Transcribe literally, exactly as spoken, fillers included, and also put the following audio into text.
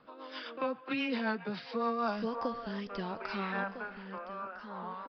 What we had before. Vocalfy dot com.